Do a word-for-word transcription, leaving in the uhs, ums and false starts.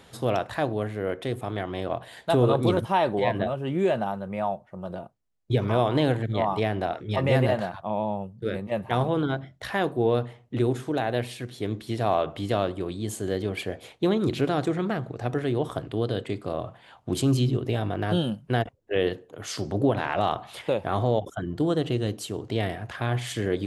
错了，泰国是这方面没有，那可能不是就你们泰国，可能缅甸的是越南的庙什么的也没有，那个是缅是吧？甸的，啊，缅缅甸的，甸的塔。哦，对，缅甸塔，然后呢，泰国流出来的视频比较比较有意思的就是，因为你知道，就是曼谷它不是有很多的这个五星级酒店嘛，那嗯，那呃数不过来了。对。然后很多的这个酒店呀，它是